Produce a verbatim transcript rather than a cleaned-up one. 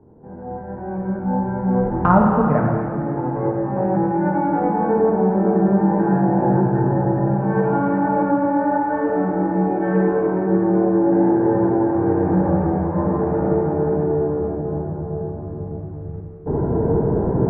Autogramma.